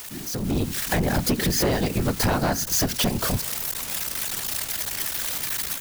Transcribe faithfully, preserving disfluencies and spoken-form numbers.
Sowie eine Artikelserie über Taras Schewtschenko.